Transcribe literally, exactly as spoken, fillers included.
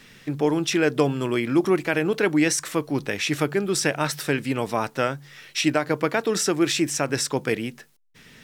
în poruncile Domnului lucruri care nu trebuiesc făcute și făcându-se astfel vinovată, și dacă păcatul săvârșit s-a descoperit,